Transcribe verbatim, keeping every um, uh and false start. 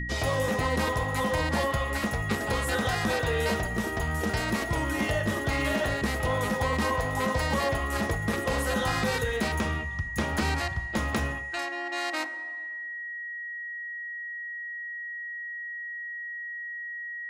Oh, oh, oh, oh, oh, faut se rappeler. Oublier d'oublier. Oh, oh, oh, oh, oh, faut se rappeler.